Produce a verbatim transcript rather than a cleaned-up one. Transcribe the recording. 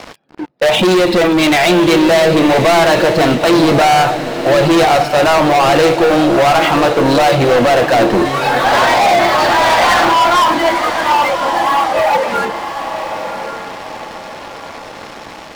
تحية من عند الله مباركة طيبة وهي السلام عليكم ورحمة الله وبركاته.